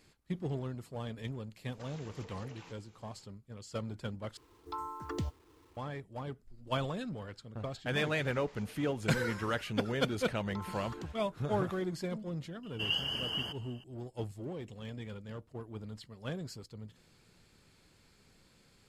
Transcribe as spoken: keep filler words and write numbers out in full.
People who learn to fly in England can't land worth a darn because it costs them, you know, seven to ten bucks. Why, why, why land more? It's going to cost you. And money. They land in open fields in any direction the wind is coming from. Well, or a great example in Germany, they talk about people who will avoid landing at an airport with an instrument landing system. And